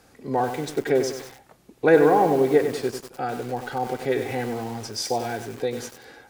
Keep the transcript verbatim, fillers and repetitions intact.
markings, because later on when we get into uh, the more complicated hammer-ons and slides and things